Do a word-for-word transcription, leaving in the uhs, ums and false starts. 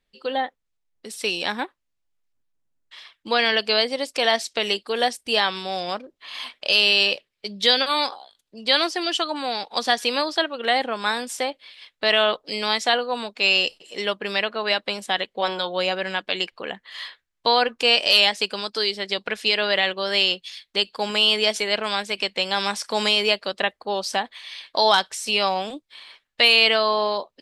Película, sí, ajá. Bueno, lo que voy a decir es que las películas de amor, eh, yo no, yo no sé mucho como, o sea, sí me gusta la película de romance, pero no es algo como que lo primero que voy a pensar cuando voy a ver una película. Porque, eh, así como tú dices, yo prefiero ver algo de, de comedia, así de romance que tenga más comedia que otra cosa, o acción. Pero